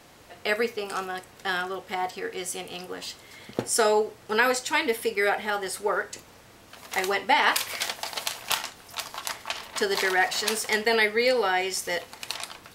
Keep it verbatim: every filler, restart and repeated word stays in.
everything on the uh, little pad here is in English. So when I was trying to figure out how this worked, I went back to the directions, and then I realized that